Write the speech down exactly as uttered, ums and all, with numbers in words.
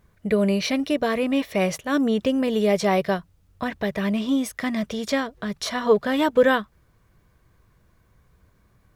Donation के बारे में फैसला मीटिंग में लिया जाएगा और पता नहीं इसका नतीजा अच्छा होगा या बुरा।